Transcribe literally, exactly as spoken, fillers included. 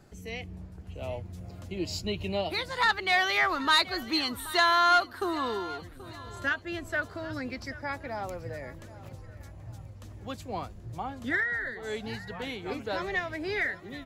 Sit. So he was sneaking up. Here's what happened earlier when Mike was being so cool. Stop being so cool and get your crocodile over there. Which one? Mine? Yours. Where he needs to be. He's coming over here.